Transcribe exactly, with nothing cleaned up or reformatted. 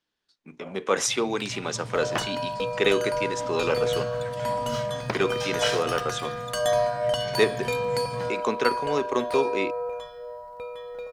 Me me pareció buenísima esa frase, sí, y, y creo que tienes toda la razón. Creo que tienes toda la razón. De, de- encontrar como de pronto eh,